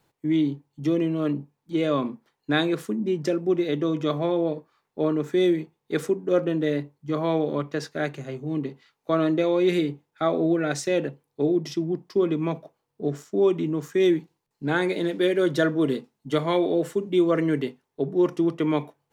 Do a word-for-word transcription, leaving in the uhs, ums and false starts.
wi joni non ƴeewam. Nange fuɗɗi jalbude e dow Jehoowo o no feewi e fuɗɗorde nde Jehoowo o teskaaki hay hunde. Kono nde o yehi haa o wula seeɗa, o udditi wuttoli makko, o fooɗi no feewi. Nange ene ɓeydo jalbude, Jehoowo o fuɗɗi warñude, o ɓurti wutte makko,